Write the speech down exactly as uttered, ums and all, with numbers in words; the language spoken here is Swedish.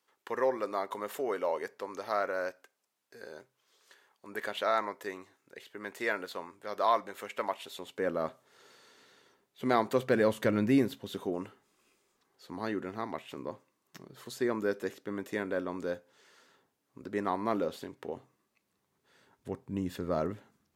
på rollen han kommer få i laget. Om det här är ett, eh, om det kanske är någonting experimenterande som vi hade Albin första matchen som spelade, som jag antar spelar i Oskar Lundins position som han gjorde den här matchen då. Vi får se om det är ett experimenterande eller om det, om det blir en annan lösning på vårt nyförvärv.